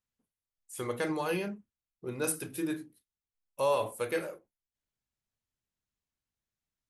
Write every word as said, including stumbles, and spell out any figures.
في مكان معين، والناس تبتدي. اه فكده.